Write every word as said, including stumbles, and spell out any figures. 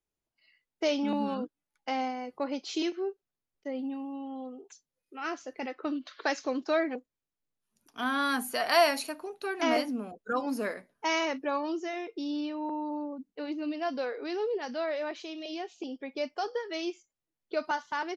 Tenho uhum. é, corretivo, tenho... Nossa, cara, como tu faz contorno? Ah, é, acho que é contorno é, mesmo, bronzer. É, bronzer e o, o iluminador. O iluminador eu achei meio assim, porque toda vez que eu passava